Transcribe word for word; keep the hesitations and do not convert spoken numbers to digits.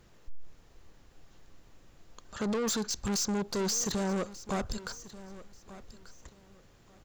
продолжить просмотр сериала папик